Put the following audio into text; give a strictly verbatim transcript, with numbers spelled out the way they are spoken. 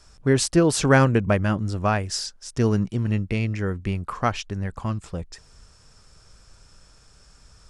We are still surrounded by mountains of ice, still in imminent danger of being crushed in their conflict.